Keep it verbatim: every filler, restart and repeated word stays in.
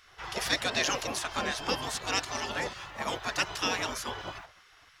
qui fait que des gens qui ne se connaissent pas vont se connaître aujourd'hui et vont peut-être travailler ensemble.